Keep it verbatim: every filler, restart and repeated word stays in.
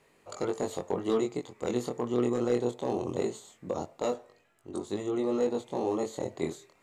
कर लेते हैं सपोर्ट जोड़ी की। तो पहली सपोर्ट जोड़ी बन रही दोस्तों उन्नीस बहत्तर, दूसरी जोड़ी बन रही दोस्तों उन्नीस सैंतीस